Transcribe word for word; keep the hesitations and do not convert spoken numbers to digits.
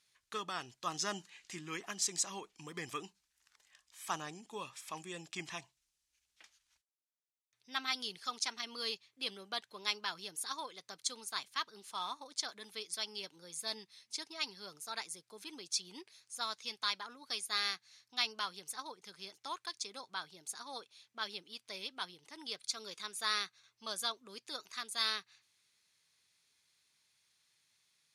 cơ bản toàn dân thì lưới an sinh xã hội mới bền vững. Phản ánh của phóng viên Kim Thanh. Năm hai nghìn không trăm hai mươi, điểm nổi bật của ngành bảo hiểm xã hội là tập trung giải pháp ứng phó hỗ trợ đơn vị doanh nghiệp người dân trước những ảnh hưởng do đại dịch covid mười chín, do thiên tai bão lũ gây ra. Ngành bảo hiểm xã hội thực hiện tốt các chế độ bảo hiểm xã hội, bảo hiểm y tế, bảo hiểm thất nghiệp cho người tham gia, mở rộng đối tượng tham gia,